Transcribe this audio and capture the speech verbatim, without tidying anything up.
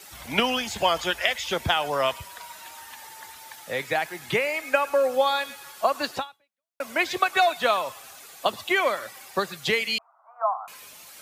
Newly sponsored Extra Power Up. Exactly. Game number one of this topic. Mishima Dojo. Obscure versus J D.